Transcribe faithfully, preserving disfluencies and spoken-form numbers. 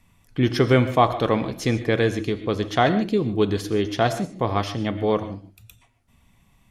Ключовим фактором оцінки ризиків позичальників буде своєчасність погашення боргу.